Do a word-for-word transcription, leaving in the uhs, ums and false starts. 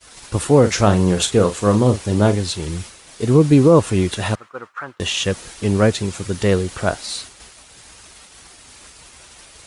Before trying your skill for a monthly magazine, it would be well for you to have a good apprenticeship in writing for the daily press.